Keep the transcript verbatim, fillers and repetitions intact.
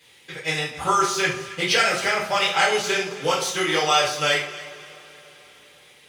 And in person. Hey, John, it was kind of funny. I was in one studio last night,